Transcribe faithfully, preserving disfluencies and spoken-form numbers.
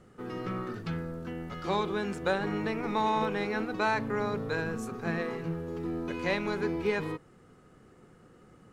A cold wind's bending the morning and the back road bears the pain. I came with a gift.